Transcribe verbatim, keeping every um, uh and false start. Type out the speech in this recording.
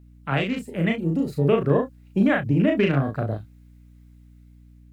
Iris ᱮᱱᱮᱡ ᱩᱫᱩᱜ ᱥᱚᱫᱚᱨ ᱫᱚ ᱤᱧᱟᱹᱜ ᱫᱤᱱᱮ ᱵᱮᱱᱟᱣ ᱟᱠᱟᱫᱟ ᱾